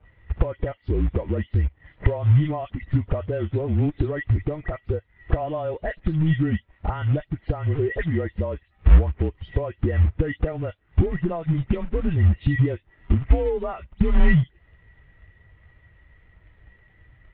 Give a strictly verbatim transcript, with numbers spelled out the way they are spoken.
Parked out, so we've got racing from Newmarket to Cardale as well. We'll also race with Doncaster, Carlisle, Epsom, Newbury, and Leopardstown. We'll hear every race live at one forty-five p m with Dave Kellner, Morgan Argument, John Budden in the studios. Before all that, Johnny